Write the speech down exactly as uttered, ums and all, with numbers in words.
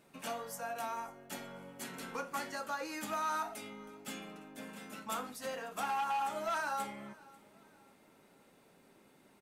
Kausara, but Panjabaiva, Mam Serva.